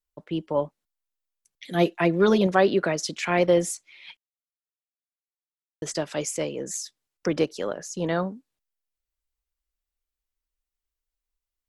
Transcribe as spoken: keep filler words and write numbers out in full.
people. And I, I really invite you guys to try this. The stuff I say is ridiculous, you know?